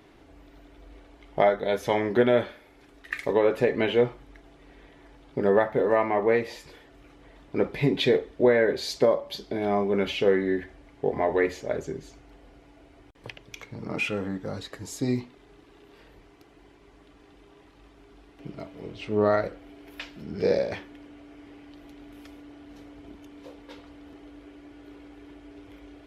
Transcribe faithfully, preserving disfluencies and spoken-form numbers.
Alright guys, so I'm gonna, I've got a tape measure. I'm gonna wrap it around my waist. I'm gonna pinch it where it stops, and I'm gonna show you what my waist size is. Okay, I'm not sure if you guys can see. That was right there.